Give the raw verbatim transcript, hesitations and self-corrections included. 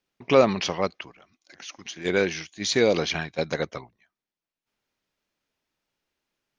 Oncle de Montserrat Tura, exconsellera de Justícia de la Generalitat de Catalunya.